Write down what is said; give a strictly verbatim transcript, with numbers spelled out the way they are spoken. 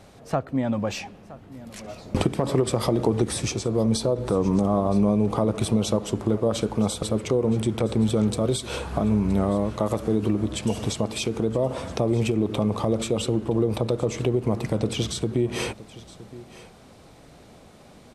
საქმიანობაში. თვითმმართველობის ახალი კოდექსის შესაბამისად ანუ ქალაქის მერს აქვს უფლება შექმნას საბჭო, რომელიც ძირითადი მიზანიც არის ანუ კაღაზპერიოდულობით მოხდეს მათი შეკრება და ვიმსჯელოთ ანუ ქალაქში არსებულ პრობლემებთან დაკავშირებით მათი გადაწყვეტილების